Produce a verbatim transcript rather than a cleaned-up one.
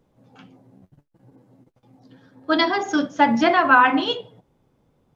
पुनः सज्जनवाणी